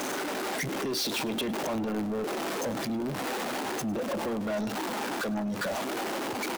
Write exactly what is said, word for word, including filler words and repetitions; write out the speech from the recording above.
It is situated on the river Oglio in the upper Val Camonica.